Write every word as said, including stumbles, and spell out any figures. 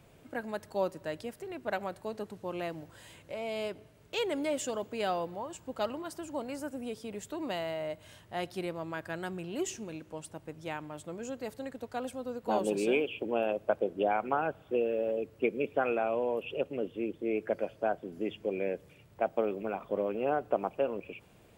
πραγματικότητα και αυτή είναι η πραγματικότητα του πολέμου. Ε, είναι μια ισορροπία όμως που καλούμαστε ως γονείς να τη διαχειριστούμε, ε, κύριε Μαμάκα, να μιλήσουμε λοιπόν στα παιδιά μας. Νομίζω ότι αυτό είναι και το κάλεσμα το δικό σας. Να μιλήσουμε στα παιδιά μας ε, και εμείς σαν λαός έχουμε ζήσει καταστάσεις δύσκολες τα προηγούμενα χρόνια, τα μαθαίνουν στους